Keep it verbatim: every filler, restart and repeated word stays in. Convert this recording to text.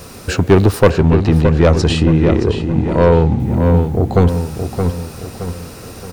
Și-au pierdut foarte mult timp din viață și o, o, o, o, o